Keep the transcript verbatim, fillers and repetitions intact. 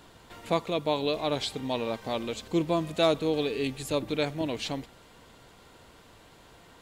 Faktla bağlı araşdırmalar aparılır. Qurban Vidadi oğlu Elgiz Abdurrahmanov Şam